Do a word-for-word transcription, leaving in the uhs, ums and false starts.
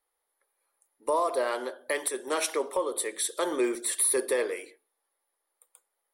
Bardhan entered national politics and moved to Delhi.